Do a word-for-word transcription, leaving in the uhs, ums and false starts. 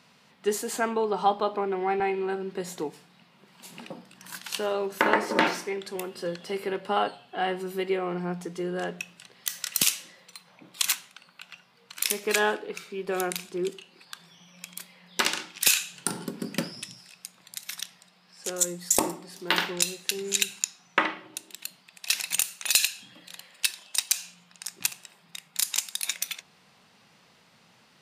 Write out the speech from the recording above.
disassemble the hop up on the Y nine eleven pistol. So first I'm just going to want to take it apart. I have a video on how to do that. Check it out if you don't know how to do it. So you just going to dismantle everything.